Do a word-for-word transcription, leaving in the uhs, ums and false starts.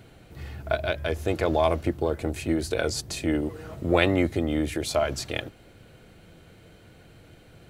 I, I think a lot of people are confused as to when you can use your side scan.